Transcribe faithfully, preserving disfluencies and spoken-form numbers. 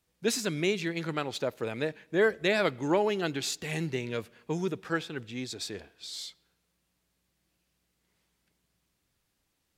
This is a major incremental step for them. They, they're, they have a growing understanding of who the person of Jesus is.